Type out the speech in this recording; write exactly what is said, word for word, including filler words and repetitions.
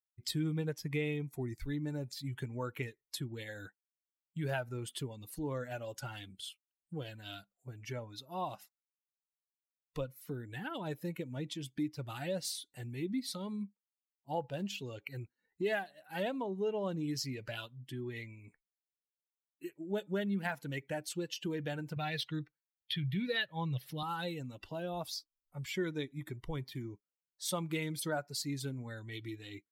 two minutes a game, forty-three minutes, you can work it to where you have those two on the floor at all times when uh, when Joe is off. But for now, I think it might just be Tobias and maybe some all bench look. And yeah, I am a little uneasy about doing when you have to make that switch to a Ben and Tobias group. To do that on the fly in the playoffs, I'm sure that you can point to some games throughout the season where maybe they